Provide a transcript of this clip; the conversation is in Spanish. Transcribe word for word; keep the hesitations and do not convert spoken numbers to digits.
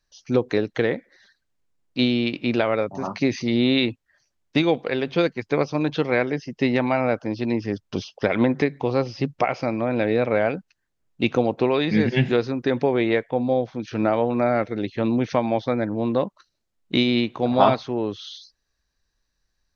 lo que él cree. Y, y la verdad es Ajá. que sí, digo, el hecho de que esté basado en hechos reales sí te llama la atención y dices, pues realmente cosas así pasan, ¿no? En la vida real. Y como tú lo dices, Ujú. yo hace un tiempo veía cómo funcionaba una religión muy famosa en el mundo y cómo a Ajá. sus